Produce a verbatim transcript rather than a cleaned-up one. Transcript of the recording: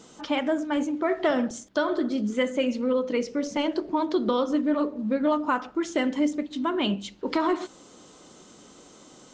quedas mais importantes, tanto de dezesseis vírgula três por cento quanto doze vírgula quatro por cento, respectivamente. O que é